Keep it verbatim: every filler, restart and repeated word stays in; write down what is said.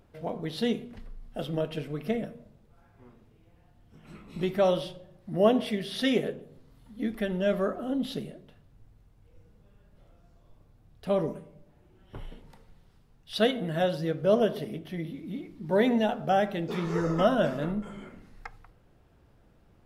what we see as much as we can. Because once you see it, you can never unsee it. Totally. Satan has the ability to bring that back into your mind